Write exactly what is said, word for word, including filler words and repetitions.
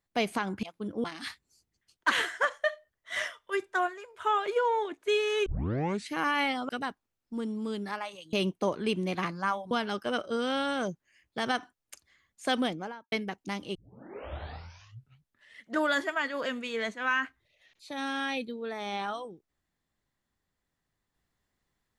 ไปฟังเพลงคุณอุ้มมา อุ๊ย ตอลิ่มเพราะอยู่ จริง ใช่ แล้วก็แบบมึน ๆ อะไรอย่าง เพลงโต๊ะริมในร้านเหล้า เราก็แบบ เออ แล้วแบบ เสมือนว่าเราเป็นแบบนางเอก ดูแล้วใช่ไหม? ดู เอ็ม วี เลยใช่เปล่า? ใช่ ดูแล้ว